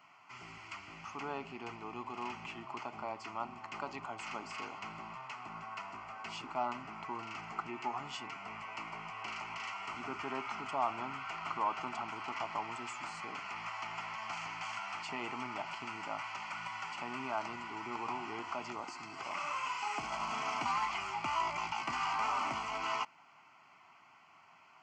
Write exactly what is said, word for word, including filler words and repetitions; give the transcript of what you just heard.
프로의 길은 노력으로 길고 닦아야지만 끝까지 갈 수가 있어요. 시간, 돈, 그리고 헌신. 이것들에 투자하면 그 어떤 장벽도 다 넘어설 수 있어요. 제 이름은 야키입니다. 재능이 아닌 노력으로 여기까지 왔습니다.